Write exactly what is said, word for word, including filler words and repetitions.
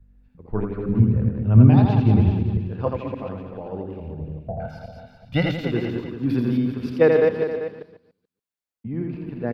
according to Weedem, and a matching image that helps you find quality clothing fast. Ditch the visit, use Indeed for scheduling. You can connect